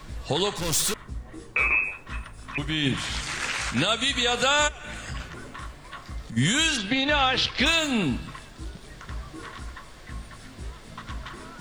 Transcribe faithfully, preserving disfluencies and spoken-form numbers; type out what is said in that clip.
Holocaust'u bu bir. Namibya'da yüz bini aşkın